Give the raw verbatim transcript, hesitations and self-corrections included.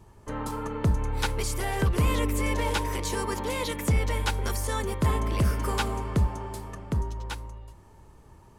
Мечтаю ближе к тебе, хочу быть ближе к тебе, но все не так легко.